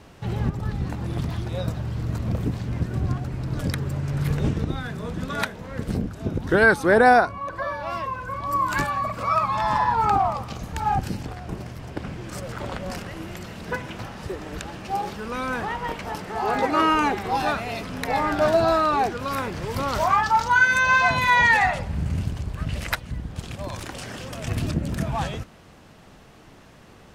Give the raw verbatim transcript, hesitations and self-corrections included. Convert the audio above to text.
Chris, wait up. Hold your line. Hold the line. Hold up. Hold the line. Hold the line. Hold on. Hold the line. Oh. Come on.